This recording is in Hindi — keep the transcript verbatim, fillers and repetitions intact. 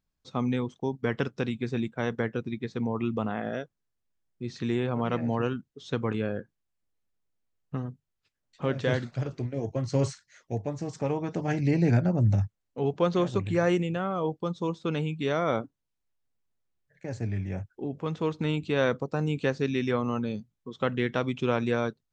हमने उसको बेटर तरीके से लिखा है, बेटर तरीके से मॉडल बनाया है, इसलिए हमारा बढ़िया है फिर। मॉडल उससे बढ़िया है। हाँ। और अच्छा फिर चैट कर, तुमने ओपन सोर्स, ओपन सोर्स करोगे तो भाई ले लेगा ना बंदा। ओपन क्या सोर्स तो किया बोलेगा? ही नहीं ना, ओपन सोर्स तो नहीं किया। फिर कैसे ले लिया? ओपन सोर्स नहीं किया है, पता नहीं कैसे ले लिया उन्होंने। उसका डेटा भी चुरा लिया,